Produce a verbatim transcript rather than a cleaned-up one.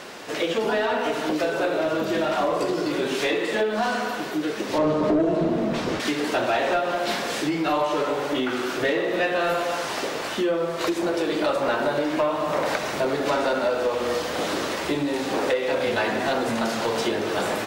Ein Echowerk, das dann also hier nach außen diese Stelltüren hat und oben geht es dann weiter. Liegen auch schon die Wellenbretter. Hier ist natürlich auseinanderlegbar, damit man dann also in den L K W rein kann und transportieren kann.